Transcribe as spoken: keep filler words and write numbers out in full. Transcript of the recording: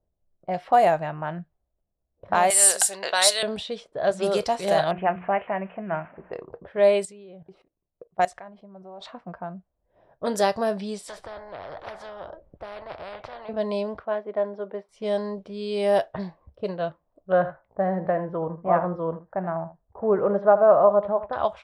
Äh, Feuerwehrmann. Beide das sind beide Schicht. Also, wie geht das ja. denn? Und die haben zwei kleine Kinder. Crazy. Ich weiß gar nicht, wie man sowas schaffen kann. Und sag mal, wie ist das dann? Also, deine Eltern übernehmen quasi dann so ein bisschen die Kinder. Oder dein, dein Sohn, ja, euren Sohn. Genau. Cool. Und es war bei eurer Tochter auch